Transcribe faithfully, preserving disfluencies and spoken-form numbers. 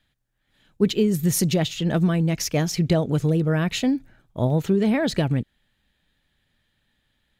which is the suggestion of my next guest who dealt with labor action all through the Harris government.